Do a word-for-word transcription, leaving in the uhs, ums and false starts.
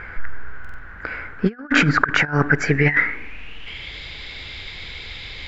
Я очень скучала по тебе.